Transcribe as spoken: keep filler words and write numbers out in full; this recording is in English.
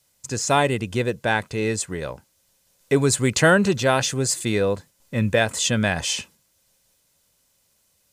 decided to give it back to Israel. It was returned to Joshua's field in Beth Shemesh.